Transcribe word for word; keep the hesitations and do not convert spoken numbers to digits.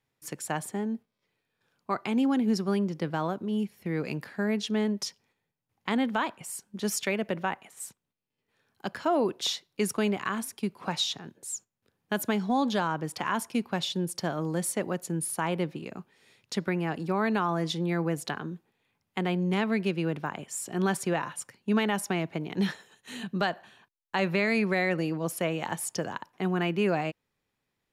success in, or anyone who's willing to develop me through encouragement and advice, just straight up advice. A coach is going to ask you questions. That's my whole job, is to ask you questions to elicit what's inside of you, to bring out your knowledge and your wisdom. And I never give you advice unless you ask. You might ask my opinion, but I very rarely will say yes to that. And when I do, I